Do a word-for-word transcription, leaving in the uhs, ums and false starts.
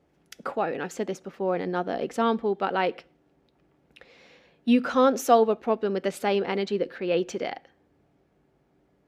quote, and I've said this before in another example, but like, you can't solve a problem with the same energy that created it.